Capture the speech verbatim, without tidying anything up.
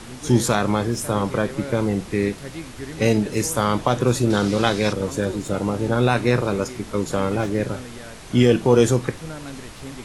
sus armas estaban prácticamente, en, estaban patrocinando la guerra, o sea, sus armas eran la guerra, las que causaban la guerra. Y él por eso